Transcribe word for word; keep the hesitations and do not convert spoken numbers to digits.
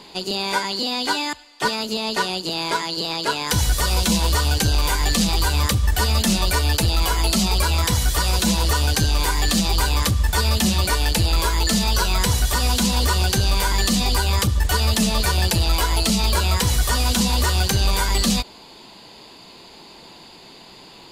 Yeah, yeah, yeah, yeah, yeah, yeah, yeah, yeah, yeah, yeah, yeah, yeah, yeah, yeah, yeah, yeah, yeah, yeah, yeah, yeah, yeah, yeah, yeah, yeah,